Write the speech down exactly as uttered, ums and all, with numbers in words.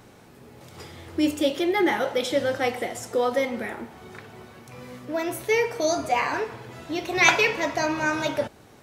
We've taken them out. They should look like this, golden brown. Once they're cooled down, you can either put them on like a